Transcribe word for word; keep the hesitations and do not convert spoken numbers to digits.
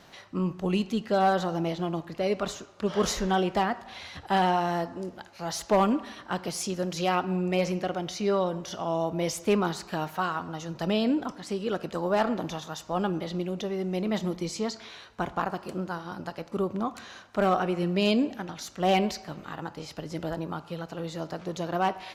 polítiques o de més, no, no, el criteri de proporcionalitat respon a que si hi ha més intervencions o més temes que fa un ajuntament, el que sigui, l'equip de govern, doncs es respon amb més minuts, evidentment, i més notícies per part d'aquest grup, no? Però, evidentment, en els plens, que ara mateix, per exemple, tenim aquí la televisió del T A C dotze gravat,